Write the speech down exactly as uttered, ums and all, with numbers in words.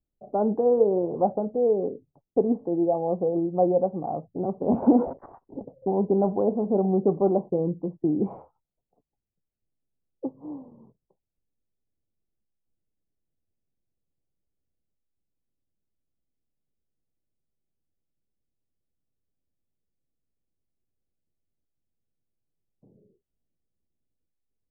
bastante, bastante triste, digamos, el Mayoras Mask, no sé, como que no puedes hacer mucho por la gente, sí.